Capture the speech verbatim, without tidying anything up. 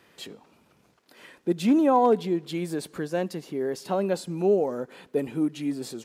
to. The genealogy of Jesus presented here is telling us more than who Jesus is